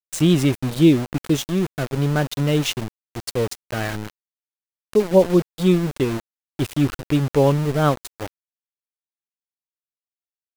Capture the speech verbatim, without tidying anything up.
It's easier for you because you have an imagination, retorted Diana. But what would you do if you had been born without one?